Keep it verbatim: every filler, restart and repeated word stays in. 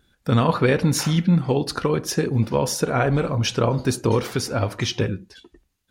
Danach werden sieben Holzkreuze und Wassereimer am Strand des Dorfes aufgestellt.